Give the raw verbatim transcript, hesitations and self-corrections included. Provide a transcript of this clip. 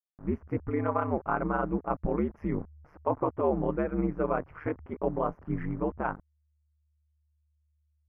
disciplinovanú armádu a políciu s ochotou modernizovať všetky oblasti života.